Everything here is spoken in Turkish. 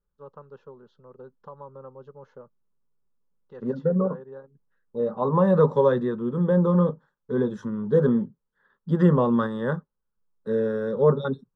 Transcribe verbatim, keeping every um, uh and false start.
vatandaşı oluyorsun orada. Tamamen amacım o şu an. Ya ben Geleceğe o dair yani. e, Almanya'da kolay diye duydum. Ben de onu öyle düşündüm. Dedim gideyim Almanya'ya. E, oradan